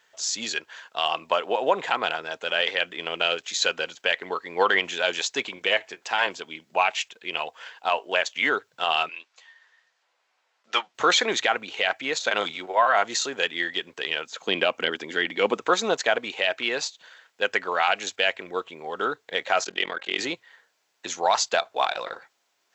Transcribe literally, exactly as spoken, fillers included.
season. Um, but w- one comment on that that I had, you know, now that you said that it's back in working order, and just, I was just thinking back to times that we watched, you know, out last year. Um, the person who's got to be happiest, I know you are, obviously, that you're getting, you know, it's cleaned up and everything's ready to go. But the person that's got to be happiest that the garage is back in working order at Casa de Marchese is Ross Detweiler.